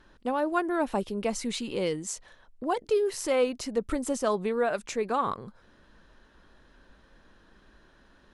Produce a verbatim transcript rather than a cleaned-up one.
Now I wonder if I can guess who she is. What do you say to the Princess Elvira of Tregong?